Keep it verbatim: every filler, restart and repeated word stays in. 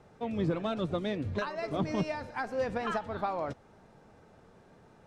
Son mis hermanos también. Alex Díaz, a su defensa, por favor.